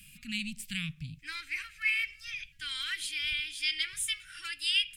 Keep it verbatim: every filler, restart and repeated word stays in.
nejvíc trápí? No, vyhovuje mě to, že, že nemusím chodit